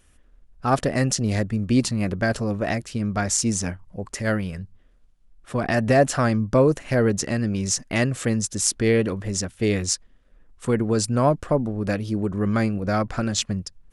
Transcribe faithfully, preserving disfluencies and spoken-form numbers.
after Antony had been beaten at the Battle of Actium by Caesar, Octavian. For at that time both Herod's enemies and friends despaired of his affairs, for it was not probable that he would remain without punishment.